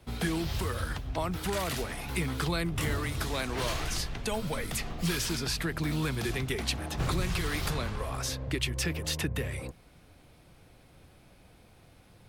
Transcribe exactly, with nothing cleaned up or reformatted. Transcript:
Bill Burr on Broadway in Glengarry Glen Ross. Don't wait. This is a strictly limited engagement. Glengarry Glen Ross. Get your tickets today.